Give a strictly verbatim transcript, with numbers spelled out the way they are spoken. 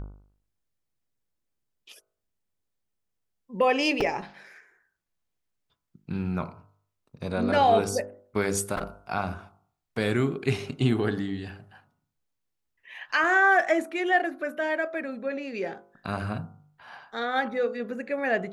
Bolivia. No, era la No, pe- respuesta A, Perú y Bolivia. ah, es que la respuesta era Perú y Bolivia. Ajá. Ah, yo, yo pensé que me la has dicho